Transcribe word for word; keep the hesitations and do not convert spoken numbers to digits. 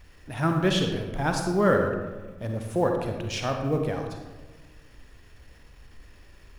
The hound bishop had passed the word, and the fort kept a sharp lookout.